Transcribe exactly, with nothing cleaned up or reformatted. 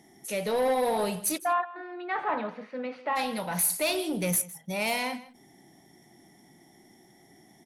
けど、一番皆さんにお勧めしたいのがスペインですかね。